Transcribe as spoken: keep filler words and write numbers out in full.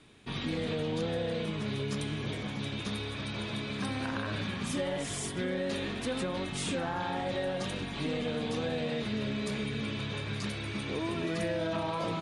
Get away. I'm desperate. Don't try to get away. We're all